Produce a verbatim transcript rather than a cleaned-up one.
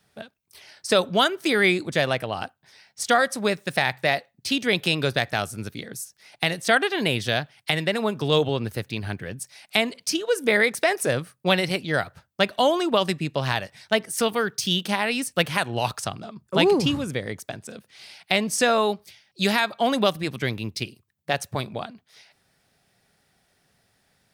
But, so one theory, which I like a lot, starts with the fact that tea drinking goes back thousands of years. And it started in Asia, and then it went global in the fifteen hundreds. And tea was very expensive when it hit Europe. Like, only wealthy people had it. Like, silver tea caddies, like, had locks on them. Like, Ooh. Tea was very expensive. And so you have only wealthy people drinking tea. That's point one.